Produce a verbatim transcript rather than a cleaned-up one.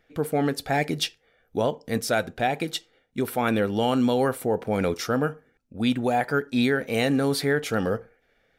performance package? Well, inside the package, you'll find their Lawnmower four point oh trimmer, Weed Whacker ear and nose hair trimmer,